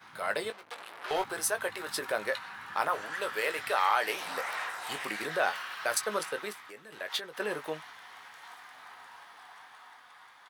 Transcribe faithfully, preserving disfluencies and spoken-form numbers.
கடைய ஓ பெருசா கட்டி வச்சிருக்காங்க, ஆனா உள்ள வேலைக்கு ஆளே இல்ல. இப்படி இருந்தா கஸ்டமர் சர்வீஸ் என்ன லட்சணத்துல இருக்கும்?